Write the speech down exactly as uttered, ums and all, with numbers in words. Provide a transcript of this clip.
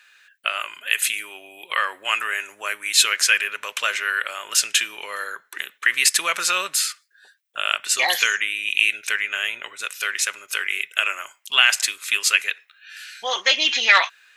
Um, if you are wondering why we're so excited about Pleasure, uh, listen to our previous two episodes, uh, episode yes. thirty-eight and thirty-nine, or was that thirty-seven and thirty-eight? I don't know. Last two feels like it. Well, they need to hear